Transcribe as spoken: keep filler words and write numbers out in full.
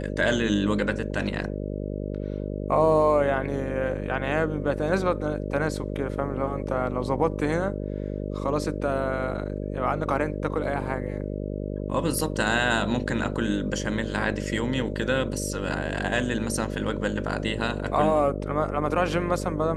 تقلل الوجبات التانية يعني. اه يعني يعني هي بيبقى تناسب تناسب كده، فاهم؟ اللي هو انت لو ظبطت هنا خلاص انت يبقى عندك عرين تاكل اي حاجة يعني. اه بالظبط، انا ممكن اكل بشاميل عادي في يومي وكده، بس اقلل مثلا في الوجبة اللي بعديها اكل. اه لما لما تروح الجيم مثلا بدل